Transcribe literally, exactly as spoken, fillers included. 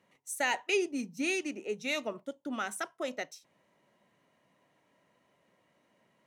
Sa ɓeydi jeeɗiɗi e jeegom tottuma sappo e tati.